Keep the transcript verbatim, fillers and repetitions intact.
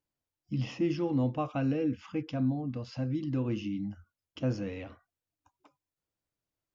Il séjourne en parallèle fréquemment dans sa ville d'origine, Kazare.